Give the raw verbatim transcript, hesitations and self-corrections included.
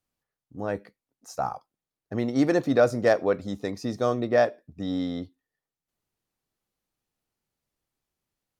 I'm like, stop. I mean, even if he doesn't get what he thinks he's going to get, the